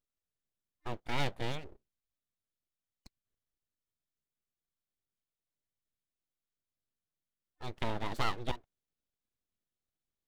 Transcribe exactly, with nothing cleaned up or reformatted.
Ok, ok. Ok, o sea, ya